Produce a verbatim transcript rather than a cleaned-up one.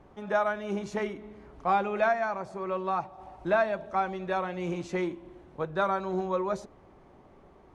من درنه شيء؟ قالوا لا يا رسول الله، لا يبقى من درنه شيء، والدرن هو الوسع